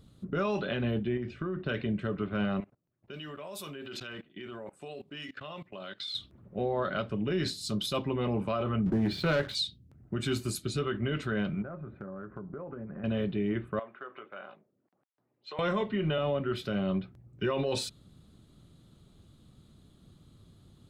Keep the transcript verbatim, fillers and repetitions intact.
build N A D through taking tryptophan, then you would also need to take either a full B complex or at the least some supplemental vitamin B six, which is the specific nutrient necessary for building N A D from tryptophan. So I hope you now understand the almost